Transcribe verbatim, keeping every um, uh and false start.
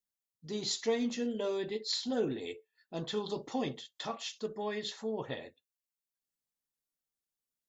The stranger lowered it slowly until the point touched the boy's forehead.